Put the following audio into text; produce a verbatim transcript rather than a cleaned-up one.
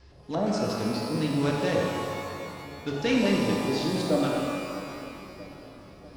Land systems in the U S A. The same engine is used on the